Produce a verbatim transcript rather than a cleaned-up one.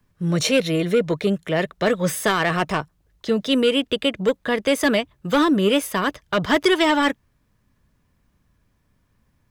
मुझे railway booking clerk पर गुस्सा आ रहा था क्योंकि मेरी टिकट बुक करते समय वह मेरे साथ अभद्र व्यवहार